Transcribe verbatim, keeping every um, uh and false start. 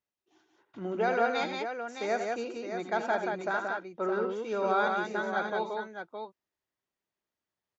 Mural honek zehazki nekazaritza produkzioan izandako